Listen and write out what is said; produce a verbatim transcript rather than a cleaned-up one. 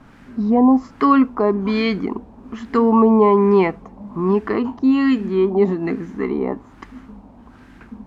Я настолько беден, что у меня нет никаких денежных средств.